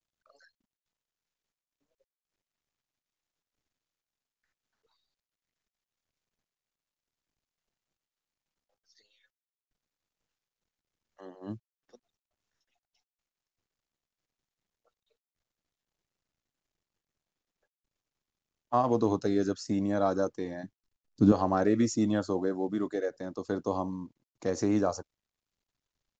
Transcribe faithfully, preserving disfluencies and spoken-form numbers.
Uhum. हाँ वो तो होता ही है जब सीनियर आ जाते हैं। तो जो हमारे भी सीनियर्स हो गए वो भी रुके रहते हैं तो फिर तो हम कैसे ही जा सकते